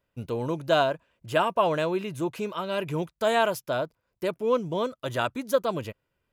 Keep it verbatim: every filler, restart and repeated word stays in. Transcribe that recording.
गुंतवणूकदार ज्या पांवड्यावयली जोखीम आंगार घेवंक तयार आसतात तें पळोवन मन अजापीत जाता म्हजें.